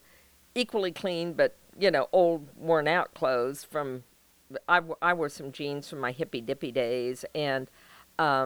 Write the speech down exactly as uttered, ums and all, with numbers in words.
equally clean, but, you know, old, worn-out clothes from, I, I wore some jeans from my hippy-dippy days, and um,